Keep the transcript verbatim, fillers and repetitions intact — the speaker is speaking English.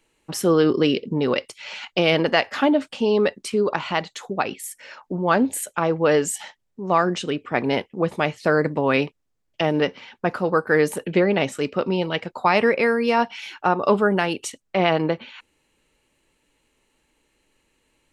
Absolutely knew it. And that kind of came to a head twice. Once I was largely pregnant with my third boy, and my coworkers very nicely put me in like a quieter area um, overnight. And